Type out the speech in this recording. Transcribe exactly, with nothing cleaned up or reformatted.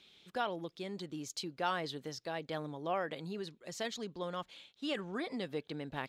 You've got to look into these two guys, or this guy, Dellen Millard, and he was essentially blown off. He had written a victim impact